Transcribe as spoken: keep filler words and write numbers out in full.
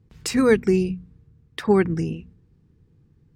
Towardly, towardly.